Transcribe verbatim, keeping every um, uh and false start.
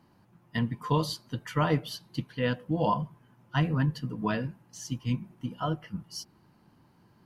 And because the tribes declared war, I went to the well seeking the alchemist.